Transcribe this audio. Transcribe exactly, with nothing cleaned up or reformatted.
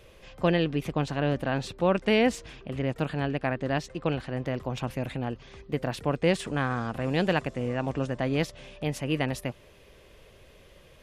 con el viceconsejero de Transportes, el director general de Carreteras y con el gerente del Consorcio Regional de Transportes. Una reunión de la que te damos los detalles enseguida en este